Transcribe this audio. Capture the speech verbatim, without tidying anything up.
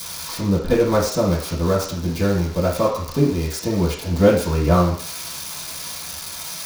from the pit of my stomach for the rest of the journey, but I felt completely extinguished and dreadfully young.